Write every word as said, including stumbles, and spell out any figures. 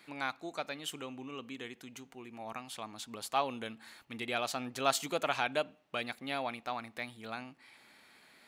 mengaku katanya sudah membunuh lebih dari tujuh puluh lima orang selama sebelas tahun dan menjadi alasan jelas juga terhadap banyaknya wanita-wanita yang hilang